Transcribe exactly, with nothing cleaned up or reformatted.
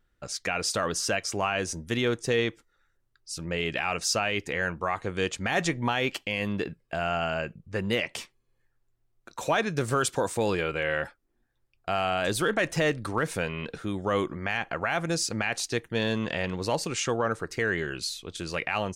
It's got to start with Sex, Lies, and Videotape. Some made Out of Sight, Aaron Brockovich, Magic Mike, and uh, The Nick. Quite a diverse portfolio there. Uh, it was written by Ted Griffin, who wrote Ma- Ravenous, Matchstick Men, and was also the showrunner for Terriers, which is like Alan